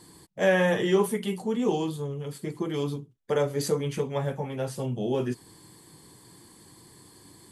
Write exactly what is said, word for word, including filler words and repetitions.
É, e eu fiquei curioso, eu fiquei curioso para ver se alguém tinha alguma recomendação boa.